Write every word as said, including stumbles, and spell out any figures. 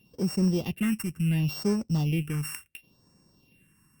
Osimiri Atlantic nọ nso na Lagos.